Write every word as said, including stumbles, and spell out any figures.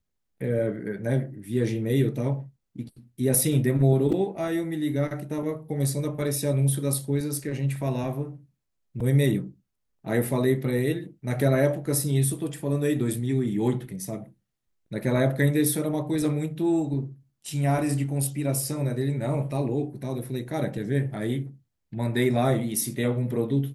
né, via Gmail e tal. E, e assim, demorou a eu me ligar que estava começando a aparecer anúncio das coisas que a gente falava no e-mail. Aí eu falei para ele, naquela época, assim, isso eu tô te falando aí, dois mil e oito, quem sabe? Naquela época ainda isso era uma coisa muito. Tinha áreas de conspiração, né? Dele, não, tá louco, tal. Eu falei, cara, quer ver? Aí mandei lá e se tem algum produto